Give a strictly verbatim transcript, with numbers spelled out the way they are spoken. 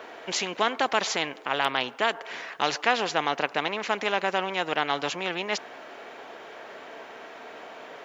un cinquanta per cent, a la meitat, els casos de maltractament infantil a Catalunya durant el dos mil vint és